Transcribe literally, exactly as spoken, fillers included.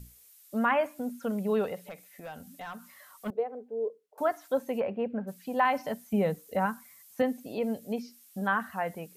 meistens zu einem Jojo-Effekt führen. Ja? Und während du kurzfristige Ergebnisse viel leicht erzielst, ja, sind sie eben nicht nachhaltig